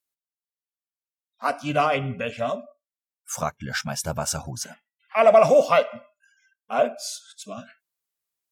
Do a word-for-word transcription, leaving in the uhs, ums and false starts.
Hat jeder einen Becher? Fragt Löschmeister Wasserhose. Alle mal hochhalten. Eins, zwei.